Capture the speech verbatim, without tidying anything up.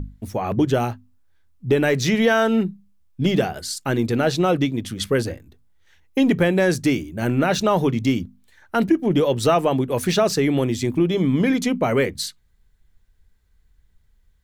For Abuja, the Nigerian leaders and international dignitaries present. Independence Day na national holiday, and people dey observe am with official ceremonies including military parades